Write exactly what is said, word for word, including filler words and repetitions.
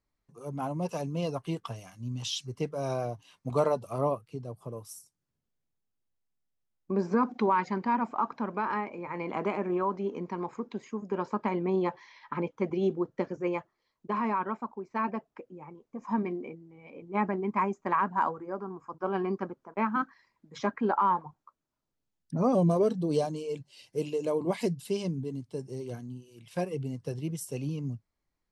معلومات علمية دقيقة، يعني مش بتبقى مجرد آراء كده وخلاص. بالظبط. وعشان تعرف اكتر بقى يعني الاداء الرياضي، انت المفروض تشوف دراسات علميه عن التدريب والتغذيه. ده هيعرفك ويساعدك يعني تفهم ال- ال- اللعبه اللي انت عايز تلعبها او الرياضه المفضله اللي انت بتتابعها بشكل اعمق. اه، ما برضو يعني ال... ال... لو الواحد فهم بين التد... يعني الفرق بين التدريب السليم